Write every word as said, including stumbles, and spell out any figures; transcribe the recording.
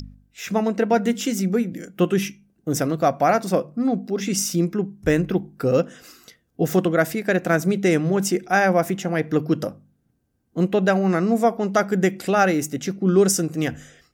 Și m-am întrebat de ce, zic, băi, totuși înseamnă că aparatul sau... Nu, pur și simplu pentru că o fotografie care transmite emoții, aia va fi cea mai plăcută. Întotdeauna nu va conta cât de clară este, ce culori sunt în ea.